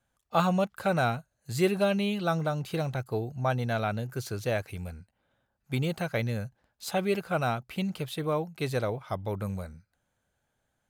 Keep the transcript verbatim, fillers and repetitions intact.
अहमद खाना जिरगानि लांदां थिरांथाखौ मानिना लानो गोसो जायाखैमोन, बिनि थाखायनो साबिर खाना फिन खेबसेबाव गेजेराव हाब्बावदोंमोन।